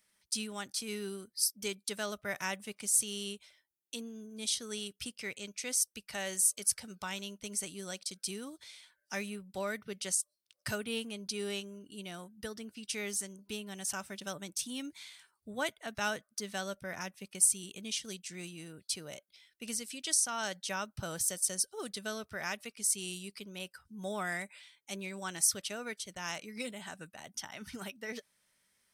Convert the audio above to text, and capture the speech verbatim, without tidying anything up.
Do you want to, did developer advocacy initially pique your interest because it's combining things that you like to do? Are you bored with just coding and doing, you know, building features and being on a software development team? What about developer advocacy initially drew you to it? Because if you just saw a job post that says, oh, developer advocacy, you can make more, and you want to switch over to that, you're going to have a bad time. Like there's